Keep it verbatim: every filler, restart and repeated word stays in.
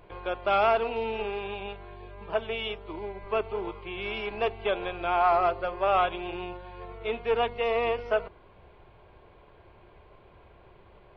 कतारूं भली तू बदू थी नचन नाद वारियूं इंद्र जे सद